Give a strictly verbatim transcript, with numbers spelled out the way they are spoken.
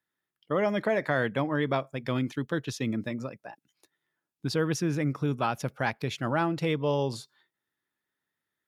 Throw it on the credit card. Don't worry about like going through purchasing and things like that. The services include lots of practitioner roundtables,